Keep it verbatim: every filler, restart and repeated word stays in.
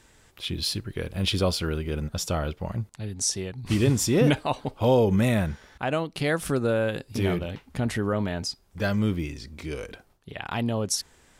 She's super good. And she's also really good in A Star Is Born. I didn't see it. You didn't see it? No. Oh, man. I don't care for the, you Dude, know, the country romance. That movie is good. Yeah, I know it's